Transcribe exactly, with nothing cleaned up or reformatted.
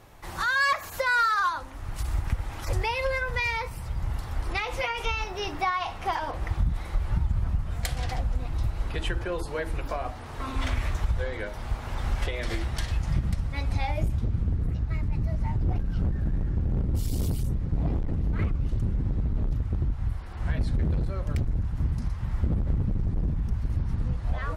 Awesome! I made a little mess. Next we're going to do Diet Coke. Get your pills away from the pop. There you go. Candy. Mentos. Get my Mentos out of the way. Alright, scoot those over.